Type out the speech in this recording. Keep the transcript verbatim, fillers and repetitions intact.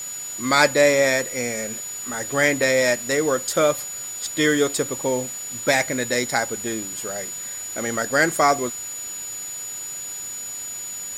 my dad and my granddad, they were tough, stereotypical, back in the day type of dudes, right? I mean, my grandfather was